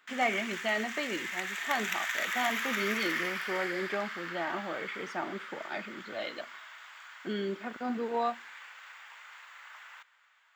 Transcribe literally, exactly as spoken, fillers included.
是在人与自然的背景下去探讨的，但不仅仅就是说人征服自然或者是相处啊什么之类的，嗯，它更多